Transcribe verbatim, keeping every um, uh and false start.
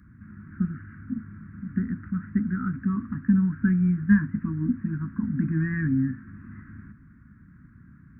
sort of bit of plastic that I've got, I can also use that if I want to, if I've got bigger areas.